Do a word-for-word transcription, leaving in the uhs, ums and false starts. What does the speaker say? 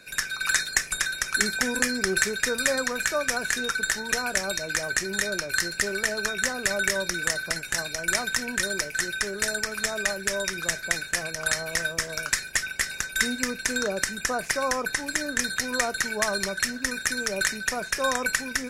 E correram sete léguas, todas sete por arada, e ao fim delas sete léguas, já lá eu viva cansada, e ao fim delas sete léguas, já lá eu viva cansada. Filho-te a ti, pastor, pude vir por la tua alma, filho-te a ti, pastor, pude